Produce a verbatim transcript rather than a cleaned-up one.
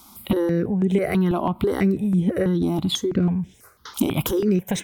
øh, udlæring eller oplæring i øh, hjertesygdomme. Ja, jeg kan egentlig ikke